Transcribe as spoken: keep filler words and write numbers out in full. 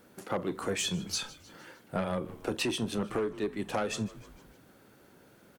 Public questions. Uh, petitions and approved deputation.